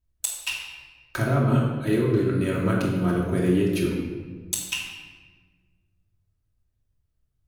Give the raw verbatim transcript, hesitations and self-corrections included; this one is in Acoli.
Karama aye obedo nino ma kinywalo kwede yec cum.